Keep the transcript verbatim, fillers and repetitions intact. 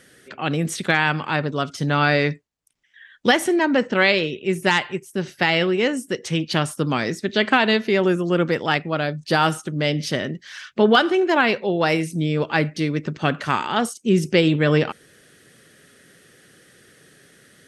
on Instagram. I would love to know. Lesson number three is that it's the failures that teach us the most, which I kind of feel is a little bit like what I've just mentioned. But one thing that I always knew I'd do with the podcast is be really